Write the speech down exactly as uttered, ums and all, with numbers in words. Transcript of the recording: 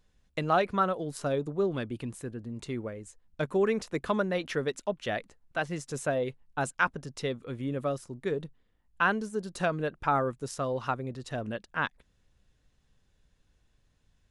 In like manner also, the will may be considered in two ways, according to the common nature of its object, that is to say, as appetitive of universal good, and as the determinate power of the soul having a determinate act.